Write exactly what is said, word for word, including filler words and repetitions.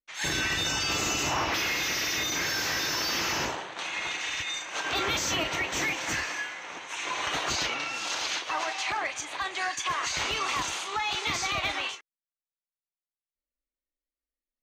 Initiate retreat! Our turret is under attack! You have slain an enemy!